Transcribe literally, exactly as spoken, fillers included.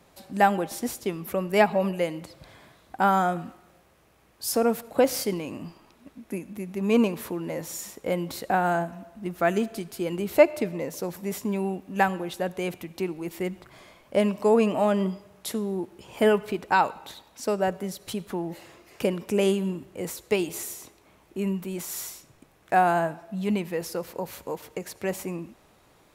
language system from their homeland, um, sort of questioning the, the, the meaningfulness and uh, the validity and the effectiveness of this new language that they have to deal with it, and going on to help it out so that these people can claim a space in this uh, universe of, of, of expressing